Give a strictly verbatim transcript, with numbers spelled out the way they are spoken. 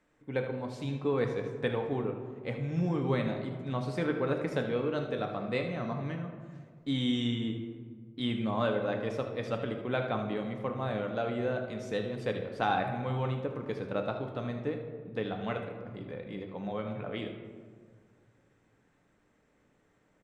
película como cinco veces, te lo juro. Es muy buena. Y no sé si recuerdas que salió durante la pandemia, más o menos. Y, y no, de verdad que esa, esa película cambió mi forma de ver la vida en serio, en serio. O sea, es muy bonita porque se trata justamente de la muerte, pues, y de, y de cómo vemos la vida.